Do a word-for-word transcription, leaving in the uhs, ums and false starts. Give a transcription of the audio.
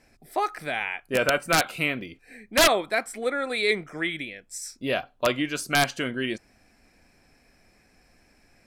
Fuck that. Yeah, that's not candy. No, that's literally ingredients. Yeah, like you just smash two ingredients.